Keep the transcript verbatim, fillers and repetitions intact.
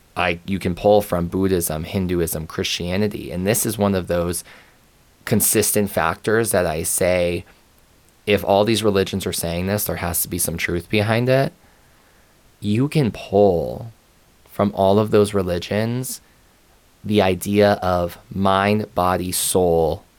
I you can pull from Buddhism, Hinduism, Christianity. And this is one of those consistent factors that I say, if all these religions are saying this, there has to be some truth behind it. You can pull from all of those religions the idea of mind, body, soul